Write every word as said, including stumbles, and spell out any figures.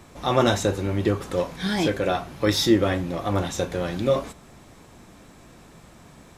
天橋立の魅力と、はい、それから美味しいワインの天橋立ワインの